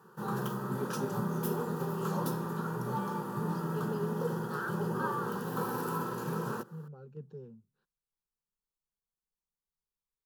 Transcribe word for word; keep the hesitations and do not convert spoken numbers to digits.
Normal que te...